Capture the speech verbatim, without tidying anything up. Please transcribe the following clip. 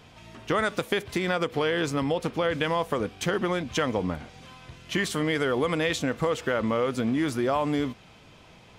Join up to fifteen other players in the multiplayer demo for the Turbulent Jungle map. Choose from either elimination or post-grab modes and use the all-new